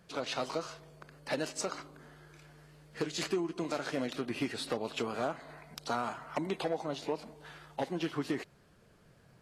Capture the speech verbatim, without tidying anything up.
шалгах, танилцах, хэрэгжилтийн үр дүн гаргах юм ажлуудыг хийх ёстой болж байгаа. За хамгийн томоохон ажил бол олон жил хүлээх